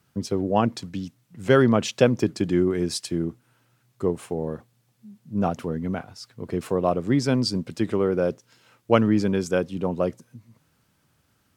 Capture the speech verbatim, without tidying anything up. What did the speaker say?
to want to be very much tempted to do is to go for not wearing a mask, okay, for a lot of reasons. In particular, that one reason is that you don't like